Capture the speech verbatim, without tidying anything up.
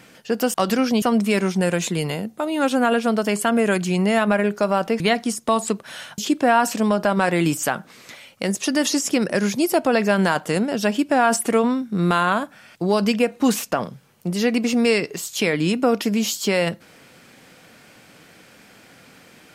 że to odróżnić są dwie różne rośliny. Pomimo, że należą do tej samej rodziny amarylkowatych, w jaki sposób Hippeastrum od amaryllica. Więc przede wszystkim różnica polega na tym, że Hippeastrum ma łodygę pustą. Jeżeli byśmy ścięli, bo oczywiście